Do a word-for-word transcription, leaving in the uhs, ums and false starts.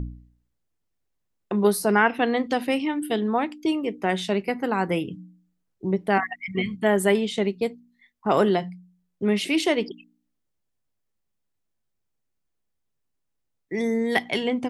بص، انا عارفة ان انت فاهم في الماركتينج بتاع الشركات العادية، بتاع ان انت زي شركات. هقول لك، مش في شركات. لا، اللي انت